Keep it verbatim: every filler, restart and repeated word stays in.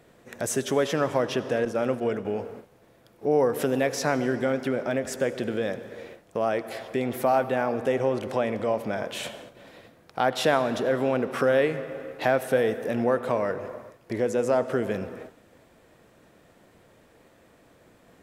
a situation or hardship that is unavoidable, or for the next time you're going through an unexpected event, like being five down with eight holes to play in a golf match. I challenge everyone to pray, have faith, and work hard, because as I've proven,